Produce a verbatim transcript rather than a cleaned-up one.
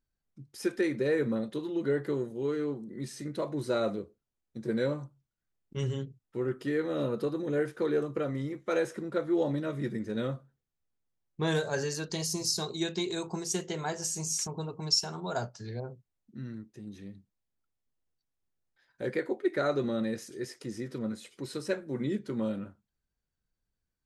Pra você ter ideia, mano, todo lugar que eu vou eu me sinto abusado, entendeu? Uhum. Porque, mano, toda mulher fica olhando pra mim e parece que nunca viu homem na vida, entendeu? Mano, às vezes eu tenho essa sensação. E eu, tenho, eu comecei a ter mais essa sensação quando eu comecei a namorar, tá ligado? Hum, entendi. É que é complicado, mano, esse, esse quesito, mano. Tipo, se você é bonito, mano.